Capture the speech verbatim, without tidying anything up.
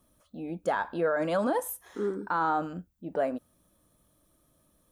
you doubt your own illness, mm. um, you blame